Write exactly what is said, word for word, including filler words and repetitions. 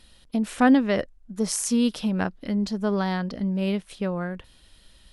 In front of it, the sea came up into the land and made a fjord.